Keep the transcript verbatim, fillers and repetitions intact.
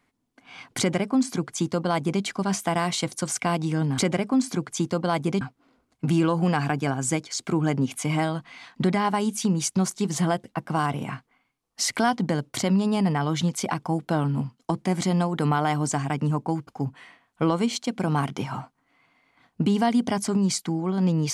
Před rekonstrukcí to byla dědečkova stará ševcovská dílna. Před rekonstrukcí to byla dědečkova. Výlohu nahradila zeď z průhledných cihel, dodávající místnosti vzhled akvária. Sklad byl přeměněn na ložnici a koupelnu, otevřenou do malého zahradního koutku, loviště pro Mardyho. Bývalý pracovní stůl nyní